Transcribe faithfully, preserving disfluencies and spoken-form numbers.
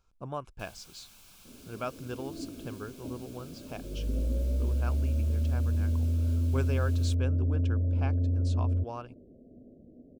A month passes, and about the middle of September the little ones hatch, but without leaving their tabernacle, where they are to spend the winter packed in soft wadding.